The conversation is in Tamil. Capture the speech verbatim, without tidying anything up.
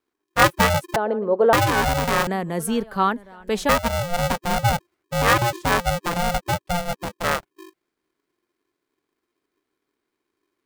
ஆப்கானிஸ்தானின் முகலாயரான நசீர் கான் பெஷாவர்